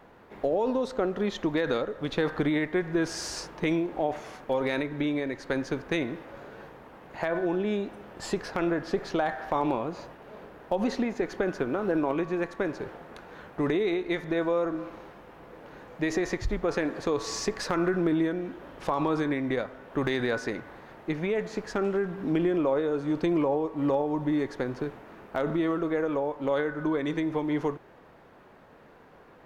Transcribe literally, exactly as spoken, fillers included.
all those countries together which have created this thing of organic being an expensive thing have only six hundred, six lakh farmers. Obviously it's expensive, na? Their knowledge is expensive. Today if they were, they say sixty percent, so six hundred million farmers in India today they are saying. If we had six hundred million lawyers, you think law, law would be expensive? I would be able to get a law, lawyer to do anything for me for